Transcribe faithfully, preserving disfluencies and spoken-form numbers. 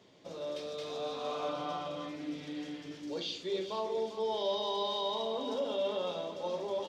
واشف مرضانا